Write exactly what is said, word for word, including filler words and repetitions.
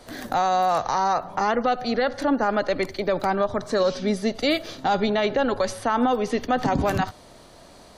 არ ვაპირებთ, რომ დამატებით კიდევ განვახორციელოთ ვიზიტი, ვინაიდან უკვე სამა ვიზიტმა დაგვანახა.